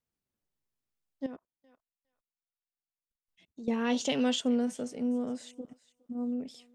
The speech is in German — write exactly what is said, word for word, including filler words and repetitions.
Ja. Ja, ich denke mal schon, dass das irgendwo ausschließt. Ähm, ich